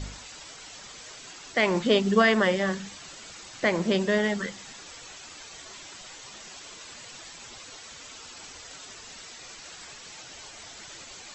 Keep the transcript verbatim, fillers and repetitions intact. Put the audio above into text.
แต่งเพลงด้วยไหมอ่ะแต่งเพลงด้วยได้ไหม